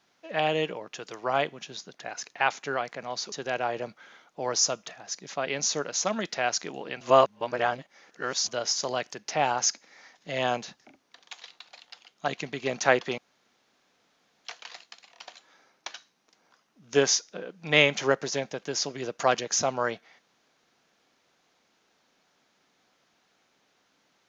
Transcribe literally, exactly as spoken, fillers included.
added, or to the right, which is the task after. I can also to that item, or a subtask. If I insert a summary task, it will involve the selected task, and I can begin typing this uh, name to represent that this will be the project summary.